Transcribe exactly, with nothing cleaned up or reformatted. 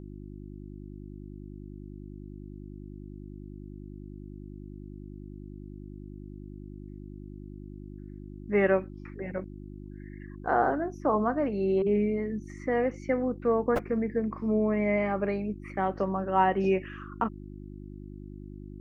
Vero, vero. Uh, non so, magari se avessi avuto qualche amico in comune avrei iniziato magari a